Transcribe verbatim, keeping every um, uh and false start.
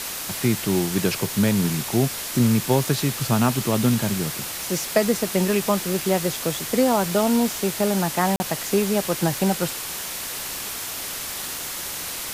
αυτή του βιντεοσκοπημένου υλικού την υπόθεση του θανάτου του Αντώνη Καριώτη. Στις πέντε Σεπτεμβρίου λοιπόν του δύο χιλιάδες είκοσι τρία ο Αντώνης ήθελε να κάνει ένα ταξίδι από την Αθήνα προς